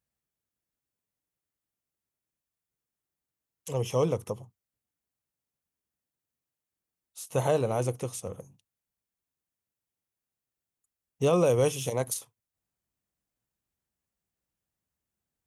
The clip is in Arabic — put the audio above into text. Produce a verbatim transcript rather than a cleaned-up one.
أنا مش هقول لك طبعا. استحالة، أنا عايزك تخسر يعني. يلا يا باشا عشان أكسب.